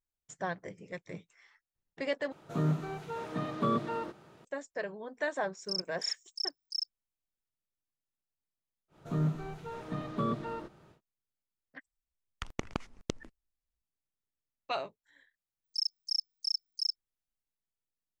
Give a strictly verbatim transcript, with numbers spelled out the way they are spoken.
Bastante, fíjate. Fíjate, estas preguntas absurdas. Wow.